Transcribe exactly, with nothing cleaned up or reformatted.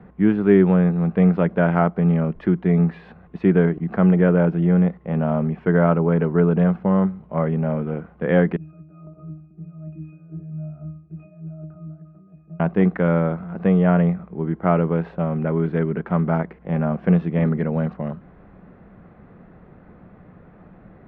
Usually when, when things like that happen, you know, two things. It's either you come together as a unit and um, you figure out a way to reel it in for them, or, you know, the, the air gets... I think uh, I think Yanni will be proud of us um, that we was able to come back and uh, finish the game and get a win for him.